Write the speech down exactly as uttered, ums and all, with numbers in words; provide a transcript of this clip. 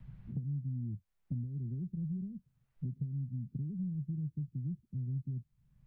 dann die, die Low-to-Wave-Rasierer. Wir können die großen Rasierer fürs Gesicht, aber wenn Sie jetzt